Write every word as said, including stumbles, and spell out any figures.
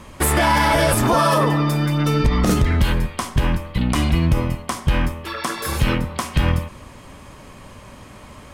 Status quo.